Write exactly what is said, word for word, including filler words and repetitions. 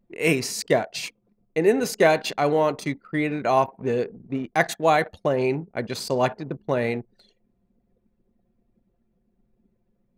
a sketch. And in the sketch, I want to create it off the, the X Y plane. I just selected the plane.